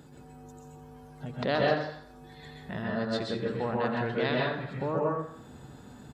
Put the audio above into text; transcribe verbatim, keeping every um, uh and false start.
like that. And let's see the before and after again. Before